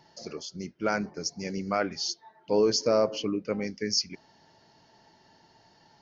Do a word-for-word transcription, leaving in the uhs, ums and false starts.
ni plantas, ni animales, todo estaba absolutamente en silencio.